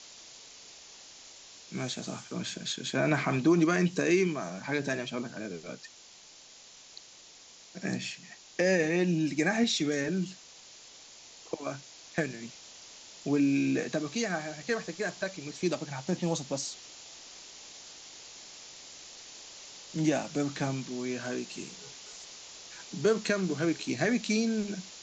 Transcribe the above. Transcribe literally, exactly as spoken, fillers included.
ماشي يا صاحبي، مش مش- عشان انا حمدوني بقى، انت ايه ما حاجه تانية مش هقول لك عليها دلوقتي. ماشي. آه، الجناح الشمال هو هنري. وال طب اوكي، احنا كده محتاجين اتاكينج ميد فيلد، فكنا حاطين اثنين وسط بس. يا بيب كامب وهاري كين. بيب كامب وهاري كين. هاري كين